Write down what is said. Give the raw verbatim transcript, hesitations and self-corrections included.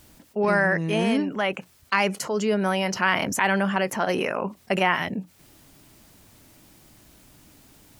or mm-hmm. in like, I've told you a million times, I don't know how to tell you again.